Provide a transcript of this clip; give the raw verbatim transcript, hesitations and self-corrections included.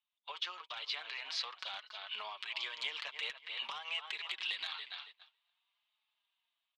ᱚᱡᱚᱨ ᱵᱟᱭᱡᱟᱱ ᱨᱮᱱ ᱥᱚᱨᱠᱟᱨ ᱱᱚᱣᱟ ᱵᱷᱤᱰᱤᱭᱳ ᱧᱮᱞ ᱠᱟᱛᱮ ᱵᱟᱝ ᱮ ᱛᱤᱨᱯᱤᱛ ᱞᱮᱱᱟ।